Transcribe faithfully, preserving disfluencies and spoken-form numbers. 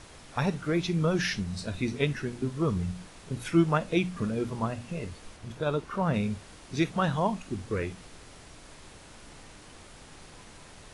I had great emotions at his entering the room, and threw my apron over my head, and fell a-crying, as if my heart would break.